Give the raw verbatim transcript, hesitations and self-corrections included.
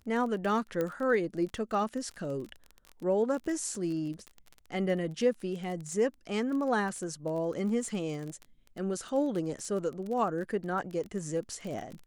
Now the doctor hurriedly took off his coat, rolled up his sleeves, and in a jiffy had Zip and the molasses ball in his hands and was holding it so that the water could not get to Zip's head.